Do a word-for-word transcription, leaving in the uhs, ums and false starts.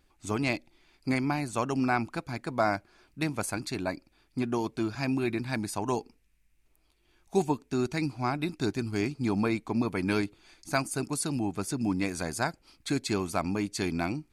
Gió nhẹ, ngày mai gió Đông Nam cấp hai, cấp ba, đêm và sáng trời lạnh, nhiệt độ từ hai mươi đến hai mươi sáu độ. Khu vực từ Thanh Hóa đến Thừa Thiên Huế nhiều mây, có mưa vài nơi, sáng sớm có sương mù và sương mù nhẹ rải rác, trưa chiều giảm mây trời nắng,